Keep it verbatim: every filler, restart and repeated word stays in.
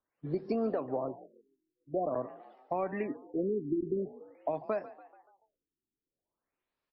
Within the walls, there are hardly any buildings of a